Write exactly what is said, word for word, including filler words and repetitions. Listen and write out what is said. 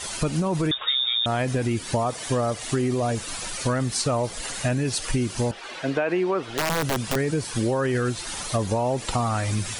But nobody denied that he fought for a free life for himself and his people, and that he was one of the greatest warriors of all time.